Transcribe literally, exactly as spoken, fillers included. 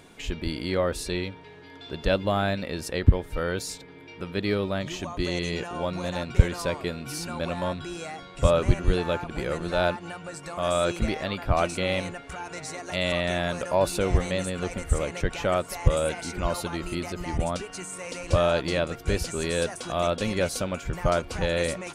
should be E R C. The deadline is April first. The video length should be one minute and thirty seconds minimum, but we'd really like it to be over that. Uh, it can be any C O D game, and also we're mainly looking for like trick shots, but you can also do feeds if you want. But yeah, that's basically it. Uh, thank you guys so much for five K.